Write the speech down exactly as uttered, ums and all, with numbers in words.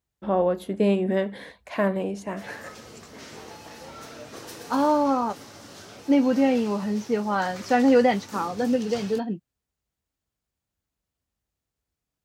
后我去电影院看了一下。哦，那部电影我很喜欢，虽然它有点长，但那部电影真的很